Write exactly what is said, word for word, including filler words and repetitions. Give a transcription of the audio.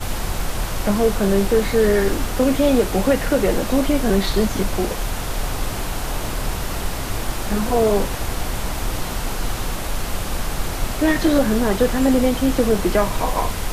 然后可能就是冬天也不会特别的，冬天可能十几度。然后，对啊，就是很暖，就他们那边天气会比较好。